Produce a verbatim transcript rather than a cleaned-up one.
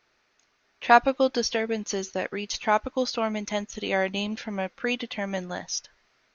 Tropical disturbances that reach tropical storm intensity are named from a predetermined list.